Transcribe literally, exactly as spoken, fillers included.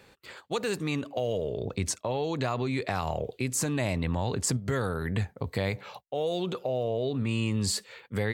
What does it mean, owl? It's O W L. It's an animal. It's a bird, okay? Old owl means very